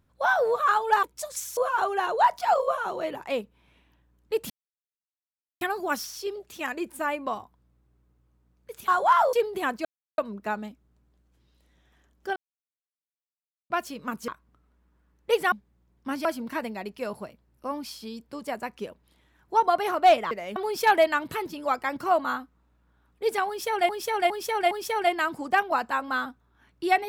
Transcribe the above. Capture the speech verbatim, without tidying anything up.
我有效啦，足有效啦，我足有效的啦。诶、欸，你听到我心痛，你知无？你听我有心痛就毋甘的。个捌饲嘛食，你知嘛是我是毋确定甲你叫回，我讲是拄则才叫，我无要互买啦。阮少年人趁钱偌艰苦吗？你知阮少年、阮少年、阮少年、阮少年人负担偌重吗？伊安尼